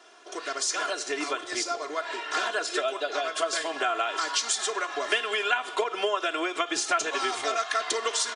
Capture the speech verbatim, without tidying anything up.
God has delivered people. God has tra uh, transformed our lives. Men, we love God more than we ever started before.